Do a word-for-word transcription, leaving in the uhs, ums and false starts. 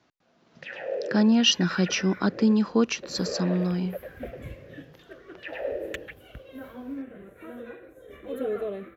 конечно хочу, а ты не хочется со мной